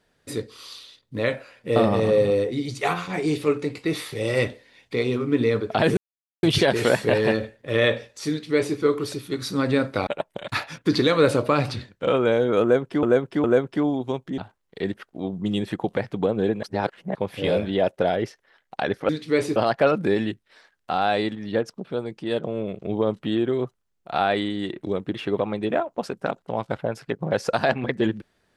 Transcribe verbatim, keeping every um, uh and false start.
Né? Ah, É, é, e, ah, ele falou que tem que ter fé. Tem, eu me lembro, aí o tem que ter chefe. fé. É, se não tivesse fé, o crucifixo não adiantava. Tu te lembra dessa parte? Eu lembro, eu lembro que, eu lembro que, eu lembro que o vampiro, ele, ficou- o menino ficou perturbando ele, né? Já confiando e É, ia atrás. Aí ele foi se não tivesse. lá na casa dele. Aí ele já desconfiando que era um, um vampiro. Aí o vampiro chegou pra mãe dele, ah, posso entrar pra tomar um café, não sei o que, conversar. Aí a mãe dele